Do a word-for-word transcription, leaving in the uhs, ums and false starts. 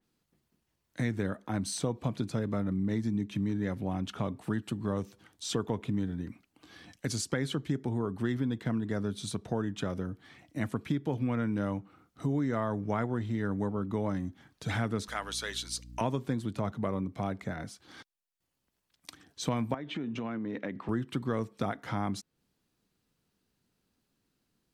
Hey there, I'm so pumped to tell you about an amazing new community I've launched called Grief to Growth Circle Community. It's a space for people who are grieving to come together to support each other, and for people who want to know who we are, why we're here, where we're going, to have those conversations, all the things we talk about on the podcast. So I invite you to join me at grief to growth dot com.